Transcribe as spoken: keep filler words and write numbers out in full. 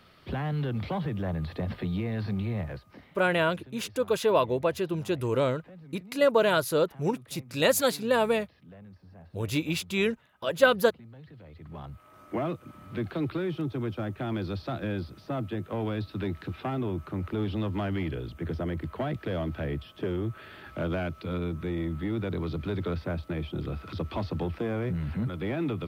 planned and plotted Lenin's death for years and years. प्राण्यांक इश्ट कशे वागोवपाचें तुमचें धोरण इतलें बरें आसत म्हूण चिंतलेंच नाशिल्लें हावें. म्हजी इश्टीण अजाप जाली. Well, the conclusion to which I come is, a, is subject always to the final conclusion of my readers, because I make it quite clear on page two uh, that uh, the view that it was a political assassination is a, is a possible theory. Mm-hmm. And at the end of the